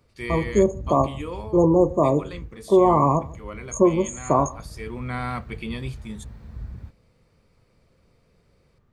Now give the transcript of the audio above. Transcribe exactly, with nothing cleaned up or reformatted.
Este, aunque Contesta yo tengo la Genevieve impresión de Clark que vale la pena Comstock. hacer una pequeña distinción